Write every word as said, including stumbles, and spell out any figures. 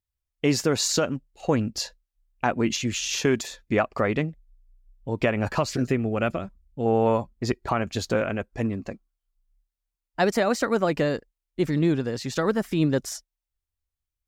is there a certain point at which you should be upgrading or getting a custom theme or whatever? Or is it kind of just a, an opinion thing? I would say I always start with like a, if you're new to this, you start with a theme that's